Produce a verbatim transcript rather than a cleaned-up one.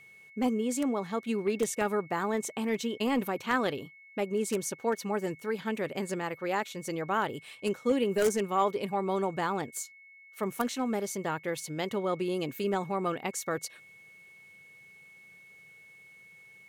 Magnesium will help you rediscover balance, energy, and vitality. Magnesium supports more than three hundred enzymatic reactions in your body, including those involved in hormonal balance. From functional medicine doctors to mental well-being and female hormone experts,